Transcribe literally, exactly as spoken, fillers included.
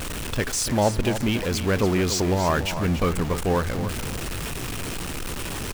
take a small bit of meat as readily as a large when both are before him.